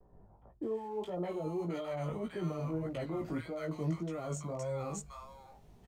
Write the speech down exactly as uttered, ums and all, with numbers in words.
You can have a road. Okay, my friend, I go to try something else now.